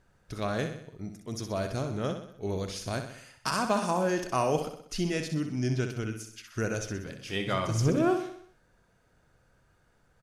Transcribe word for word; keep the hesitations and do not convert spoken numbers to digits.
drei und, und so weiter, ne? Overwatch zwei. Aber halt auch Teenage Mutant Ninja Turtles Shredder's Revenge. Mega. Das finde ich,